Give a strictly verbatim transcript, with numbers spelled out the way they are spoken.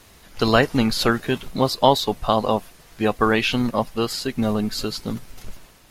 The Lightning Circuit was also part of the operation of the signalling system.